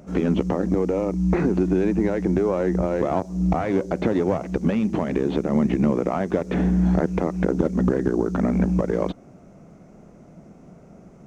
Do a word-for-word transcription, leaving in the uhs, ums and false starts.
Pins apart, no doubt. Is there anything I can do? I, I well, I, I tell you what. The main point is that I want you to know that I've got, I've talked, I've got McGregor working on everybody else.